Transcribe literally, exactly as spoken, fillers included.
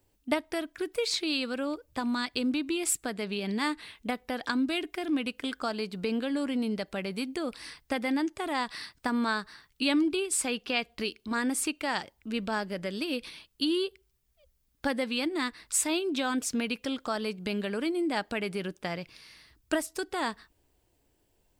Doctor ಕೃತಿಶ್ರೀಯವರು ತಮ್ಮ MBBS ಪದವಿಯನ್ನು doctor Ambedkar medical college ಬೆಂಗಳೂರಿನಿಂದ ಪಡೆದಿದ್ದು, ತದನಂತರ ತಮ್ಮ ಎಂ ಡಿ ಸೈಕ್ಯಾಟ್ರಿ ಮಾನಸಿಕ ವಿಭಾಗದಲ್ಲಿ ಈ ಪದವಿಯನ್ನು ಸೈಂಟ್ ಜಾನ್ಸ್ ಮೆಡಿಕಲ್ ಕಾಲೇಜ್ ಬೆಂಗಳೂರಿನಿಂದ ಪಡೆದಿರುತ್ತಾರೆ. ಪ್ರಸ್ತುತ